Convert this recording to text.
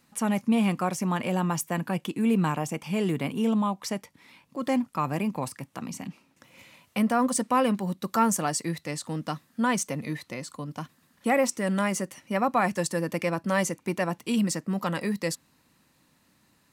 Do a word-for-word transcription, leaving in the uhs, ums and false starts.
Saaneet miehen karsimaan elämästään kaikki ylimääräiset hellyyden ilmaukset, kuten kaverin koskettamisen. Entä onko se paljon puhuttu kansalaisyhteiskunta, naisten yhteiskunta? Järjestöjen naiset ja vapaaehtoistyötä tekevät naiset pitävät ihmiset mukana yhteiskunnassa.